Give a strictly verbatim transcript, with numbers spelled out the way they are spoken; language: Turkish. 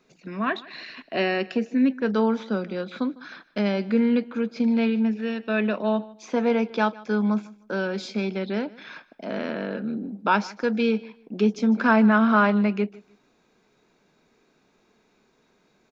var. Eee, kesinlikle doğru söylüyorsun. Eee, günlük rutinlerimizi böyle o severek yaptığımız eee, şeyleri eee, başka bir geçim kaynağı haline getirmek